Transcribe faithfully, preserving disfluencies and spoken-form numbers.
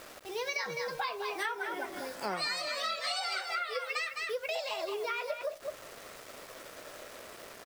ഇവിടെ